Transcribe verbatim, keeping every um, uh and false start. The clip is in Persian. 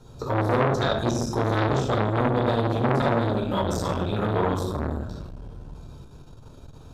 سازمان تبعیض گزارش را به ما بدهید که می‌توانند این نابسامانی را درست کنند.